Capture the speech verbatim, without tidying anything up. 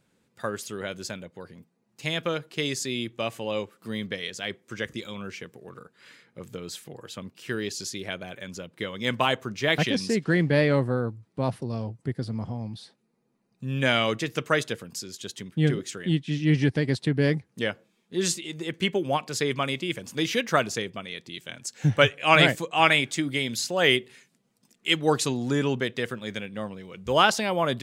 parse through how this ended up working. Tampa, K C, Buffalo, Green Bay, as I project the ownership order of those four. So I'm curious to see how that ends up going. And by projections, I can see Green Bay over Buffalo because of Mahomes. No, just the price difference is just too, you, too extreme. You, you, you think it's too big? Yeah. It's just, if people want to save money at defense, they should try to save money at defense. But on right. a on a two-game slate, it works a little bit differently than it normally would. The last thing I want to